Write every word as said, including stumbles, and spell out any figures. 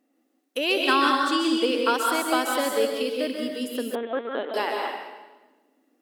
एह् नांऽ झील दे आस्सै पास्सै दे खेतर गी बी संदर्भत करदा ऐ।